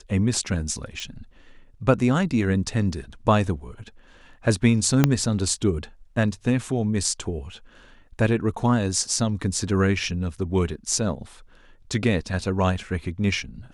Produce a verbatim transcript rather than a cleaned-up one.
a mistranslation, but the idea intended by the word has been so misunderstood and therefore mistaught that it requires some consideration of the word itself to get at a right recognition